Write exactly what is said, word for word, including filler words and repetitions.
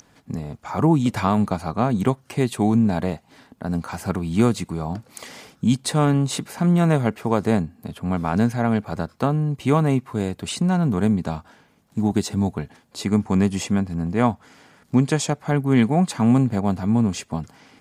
네, 바로 이 다음 가사가 이렇게 좋은 날에 라는 가사로 이어지고요. 이천십삼 년에 발표가 된 네, 정말 많은 사랑을 받았던 비원에이포의 또 신나는 노래입니다. 이 곡의 제목을 지금 보내주시면 되는데요. 문자샵 팔구일공, 장문 백 원, 단문 오십 원,